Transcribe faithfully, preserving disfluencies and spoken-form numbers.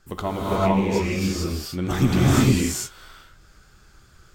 for comic book movies in the nineties.